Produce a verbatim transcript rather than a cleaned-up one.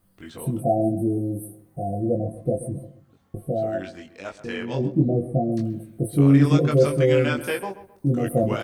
Please hold. Challenges, uh, we're gonna discuss this. So here's the F table. You might find. So how do you look up something in an F table? Good question.